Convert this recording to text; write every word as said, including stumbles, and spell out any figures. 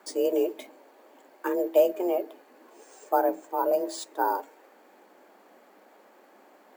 seen it and taken it for a falling star.